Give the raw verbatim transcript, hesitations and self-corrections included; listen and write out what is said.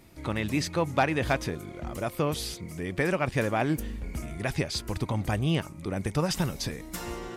con el disco Bari de Hatchell. Abrazos de Pedro García de Val y gracias por tu compañía durante toda esta noche.